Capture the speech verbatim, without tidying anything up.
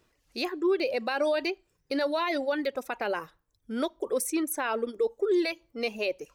yahdude e barode ina wawi wonde to fatala nokku ɗo Sine Saloum ɗo kulle nehete